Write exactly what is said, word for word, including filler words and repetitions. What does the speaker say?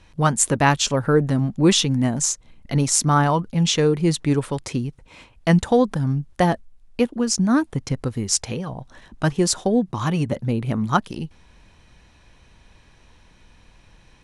Once the bachelor heard them wishing this, and he smiled and showed his beautiful teeth, and told them that it was not the tip of his tail, but his whole body that made him lucky.